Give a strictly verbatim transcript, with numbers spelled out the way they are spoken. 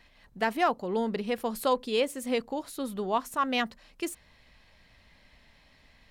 Davi Alcolumbre reforçou que esses recursos do orçamento, que